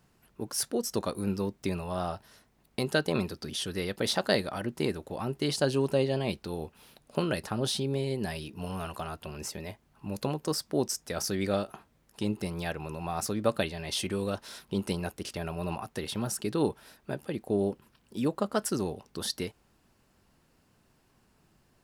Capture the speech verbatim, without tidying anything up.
僕スポーツとか運動っていうのはエンターテインメントと一緒で、やっぱり社会がある程度こう安定した状態じゃないと本来楽しめないものなのかなと思うんですよね。もともとスポーツって遊びが原点にあるもの、まあ遊びばかりじゃない狩猟が原点になってきたようなものもあったりしますけど、まあ、やっぱりこう余暇活動として